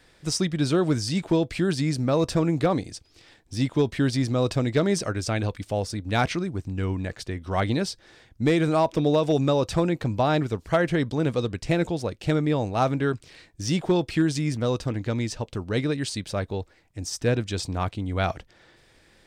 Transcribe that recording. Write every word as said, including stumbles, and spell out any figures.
The Sleep You Deserve with ZzzQuil Pure Z's Melatonin Gummies. ZzzQuil Pure Z's Melatonin Gummies are designed to help you fall asleep naturally with no next day grogginess. Made with an optimal level of melatonin combined with a proprietary blend of other botanicals like chamomile and lavender, ZzzQuil Pure Z's Melatonin Gummies help to regulate your sleep cycle instead of just knocking you out.